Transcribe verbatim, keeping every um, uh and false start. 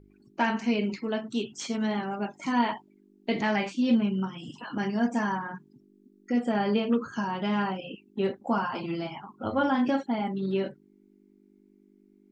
ตามเทรนด์ธุรกิจใช่ไหมว่าแบบถ้าเป็นอะไรที่ใหม่ๆอะมันก็จะก็จะเรียกลูกค้าได้เยอะกว่าอยู่แล้ว แล้วก็ร้านกาแฟมีเยอะ